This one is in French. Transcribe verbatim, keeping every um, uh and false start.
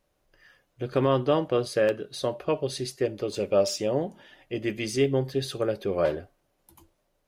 Le commandant possède son propre système d'observation et de visée monté sur la tourelle.